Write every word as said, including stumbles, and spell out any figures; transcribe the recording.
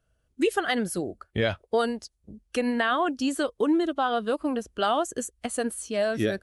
wie von einem Sog. Ja. Und genau diese unmittelbare Wirkung des Blaus ist essentiell ja. für